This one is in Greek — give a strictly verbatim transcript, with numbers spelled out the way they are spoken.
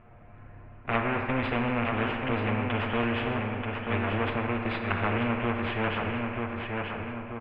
Αυτή τη στιγμή σε μένα να σου δώσω το δυνατό στόριζο, μεγαλό σταυρό της Εχαλήνου του Αφουσιώσου.